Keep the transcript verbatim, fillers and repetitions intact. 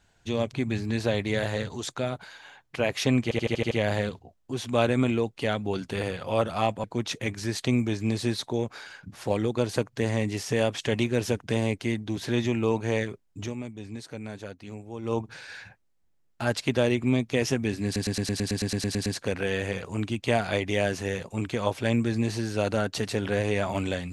जो आपकी business idea है उसका ट्रैक्शन क्या क्या क्या है, उस बारे में लोग क्या बोलते हैं, और आप कुछ एग्जिस्टिंग बिजनेसेस को फॉलो कर सकते हैं जिससे आप स्टडी कर सकते हैं कि दूसरे जो लोग हैं, जो मैं बिजनेस करना चाहती हूँ, वो लोग आज की तारीख में कैसे बिजनेस कर रहे हैं, उनकी क्या आइडियाज़ है, उनके ऑफलाइन बिजनेसेस ज़्यादा अच्छे चल रहे हैं या ऑनलाइन।